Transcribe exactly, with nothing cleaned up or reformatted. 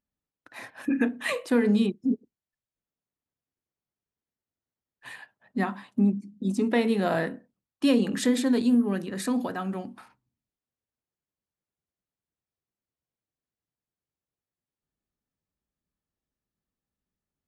就是你已经然后你已经被那个电影深深地映入了你的生活当中。